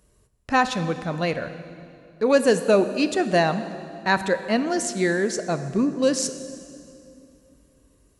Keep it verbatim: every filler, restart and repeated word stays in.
Passion would come later. It was as though each of them, after endless years of bootless